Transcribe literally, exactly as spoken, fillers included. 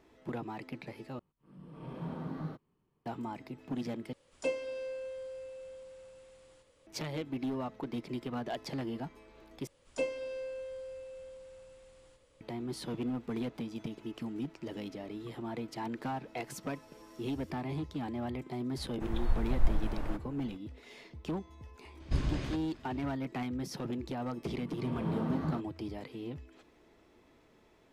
पूरा मार्केट रहेगा, मार्केट पूरी जानकारी। अच्छा है, वीडियो आपको देखने के बाद अच्छा लगेगा कि टाइम में सोयाबीन में बढ़िया तेज़ी देखने की उम्मीद लगाई जा रही है। हमारे जानकार एक्सपर्ट यही बता रहे हैं कि आने वाले टाइम में सोयाबीन में बढ़िया तेज़ी देखने को मिलेगी। क्यों? क्योंकि आने वाले टाइम में सोयाबीन की आवक धीरे धीरे मंडियों में कम होती जा रही है।